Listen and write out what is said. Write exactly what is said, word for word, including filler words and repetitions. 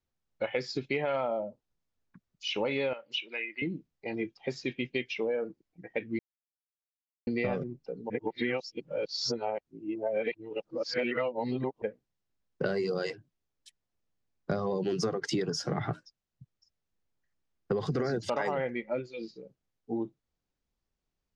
بحس فيها شويه مش قليلين، يعني بتحس في فيك شويه حلوين. اه. يعني الموضوع فيها بس ايوه ايوه. آه، هو منظره كتير الصراحه. طب اخد بس رايك في بصراحه حاجه. يعني ألزز.